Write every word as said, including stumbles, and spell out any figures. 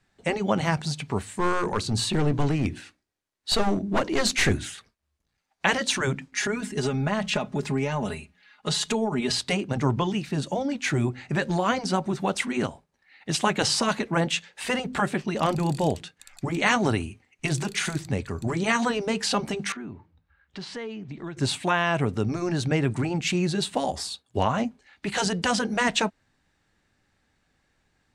anyone happens to prefer or sincerely believe. So what is truth? At its root, truth is a match-up with reality. A story, a statement, or belief is only true if it lines up with what's real. It's like a socket wrench fitting perfectly onto a bolt. Reality is the truth maker. Reality makes something true. To say the earth is flat or the moon is made of green cheese is false. Why? Because it doesn't match up